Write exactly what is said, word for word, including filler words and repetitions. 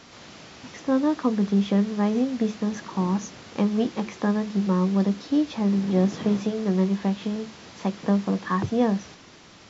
External competition, rising business costs, and weak external demand were the key challenges facing the manufacturing sector for the past years.